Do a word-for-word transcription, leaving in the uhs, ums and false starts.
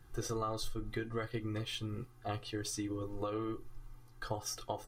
This allows for good recognition accuracy with low cost of